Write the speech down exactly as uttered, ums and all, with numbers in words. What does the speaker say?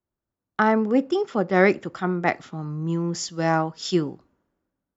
I'm waiting For Derek to Come Back from Muswell Hill